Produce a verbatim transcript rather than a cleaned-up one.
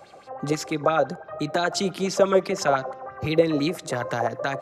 जिसके बाद इताची की समय के साथ हिडन लीफ जाता है ताकि